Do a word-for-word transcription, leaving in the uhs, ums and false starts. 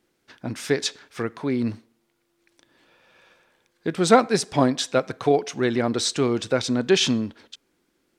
and fit for a queen. It was at this point that the court really understood that in addition